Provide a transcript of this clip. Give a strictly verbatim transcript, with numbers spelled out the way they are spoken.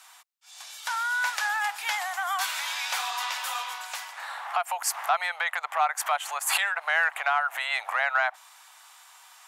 Hi folks, I'm Ian Baker, the product specialist here at American R V in Grand Rapids.